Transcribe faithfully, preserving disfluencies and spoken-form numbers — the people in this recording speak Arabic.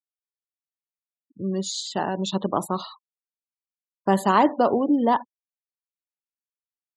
مش مش هتبقى صح. فساعات بقول لأ